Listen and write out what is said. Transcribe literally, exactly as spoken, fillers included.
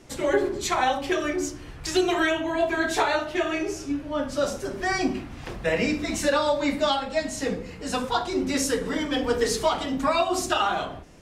Stories with child killings. Because in the real world there are child killings. He wants us to think that he thinks that all we've got against him is a fucking disagreement with his fucking pro style.